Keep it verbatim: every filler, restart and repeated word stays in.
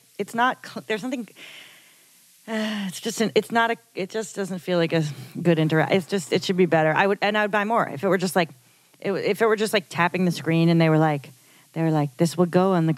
it's not, there's nothing, uh, it's just, an, it's not a, it just doesn't feel like a good interact. It's just, it should be better. I would, and I would buy more if it were just like, it, if it were just like tapping the screen and they were like, they were like, this will go on the